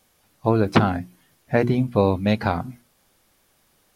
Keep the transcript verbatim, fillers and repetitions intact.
All the time, heading for Mecca.